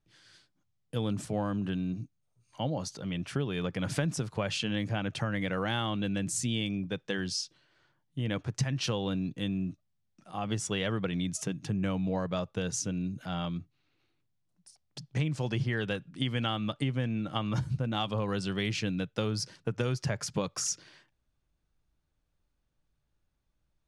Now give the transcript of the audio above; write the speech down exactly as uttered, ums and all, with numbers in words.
ill-informed and almost, I mean, truly like an offensive question, and kind of turning it around, and then seeing that there's, you know, potential, and in, in obviously everybody needs to to know more about this. And um, it's painful to hear that even on the, even on the, the Navajo reservation, that those that those textbooks